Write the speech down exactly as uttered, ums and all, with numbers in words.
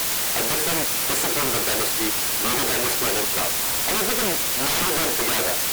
a different discipline that that is the maybe that is to an improv. And if we can marry them together,